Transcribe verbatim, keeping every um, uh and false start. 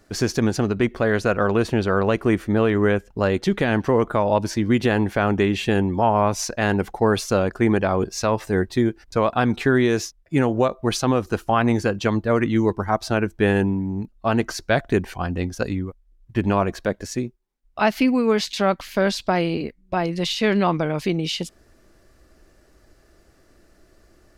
system, and some of the big players that our listeners are likely familiar with, like Toucan Protocol, obviously Regen Foundation, Moss, and of course, uh, KlimaDAO itself there too. So I'm curious, you know, what were some of the findings that jumped out at you, or perhaps might have been unexpected findings that you did not expect to see? I think we were struck first by by the sheer number of initiatives.